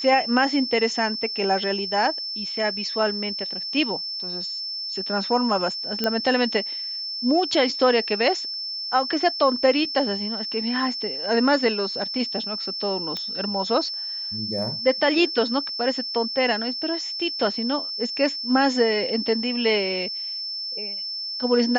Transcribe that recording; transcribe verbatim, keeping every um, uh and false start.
sea más interesante que la realidad y sea visualmente atractivo. Entonces, se transforma bastante. Lamentablemente, mucha historia que ves, aunque sea tonteritas así, ¿no? Es que, mira, este, además de los artistas, ¿no? Que son todos unos hermosos, Ya. detallitos, ¿no? Que parece tontera, ¿no? Es- Pero es Tito, así, ¿no? Es que es más eh, entendible, eh, como les